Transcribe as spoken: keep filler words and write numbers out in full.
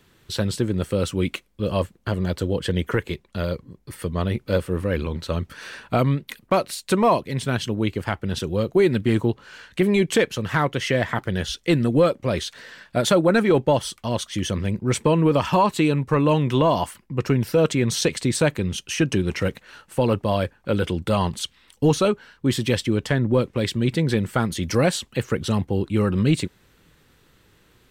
sensitive in the first week that I haven't had to watch any cricket uh, for money uh, for a very long time. Um, but to mark International Week of Happiness at Work, we in the Bugle giving you tips on how to share happiness in the workplace. Uh, so whenever your boss asks you something, respond with a hearty and prolonged laugh. Between thirty and sixty seconds should do the trick, followed by a little dance. Also, we suggest you attend workplace meetings in fancy dress. If, for example, you're at a meeting